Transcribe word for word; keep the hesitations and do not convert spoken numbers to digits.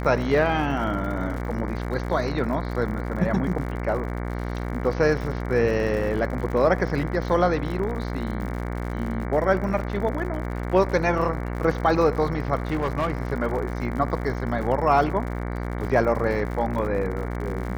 estaría como dispuesto a ello, ¿no? Se me, se me haría muy complicado. Entonces, este, la computadora que se limpia sola de virus y, y borra algún archivo, bueno, puedo tener respaldo de todos mis archivos, ¿no? Y si se me si noto que se me borra algo, pues ya lo repongo de, de